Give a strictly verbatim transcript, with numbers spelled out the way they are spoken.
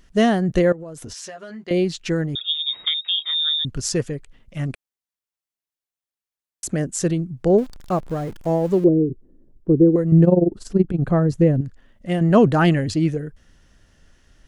Then there was the seven days journey in Pacific, and meant sitting bolt upright all the way, for there were no sleeping cars then, and no diners either.